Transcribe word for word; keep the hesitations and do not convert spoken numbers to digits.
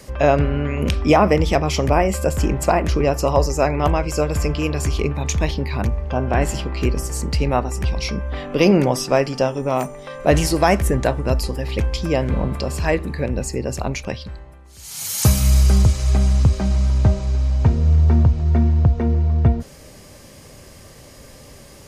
Ähm, ja, wenn ich aber schon weiß, dass die im zweiten Schuljahr zu Hause sagen, Mama, wie soll das denn gehen, dass ich irgendwann sprechen kann? Dann weiß ich, okay, das ist ein Thema, was ich auch schon bringen muss, weil die darüber, weil die so weit sind, darüber zu reflektieren und das halten können, dass wir das ansprechen.